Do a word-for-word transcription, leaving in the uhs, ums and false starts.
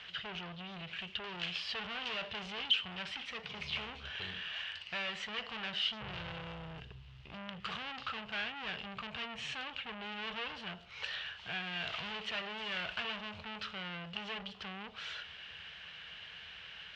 Aujourd'hui, il est plutôt euh, serein et apaisé. Je vous remercie de cette question. Euh, c'est vrai qu'on a fait une, une grande campagne, une campagne simple mais heureuse. Euh, on est allé euh, à la rencontre euh, des habitants.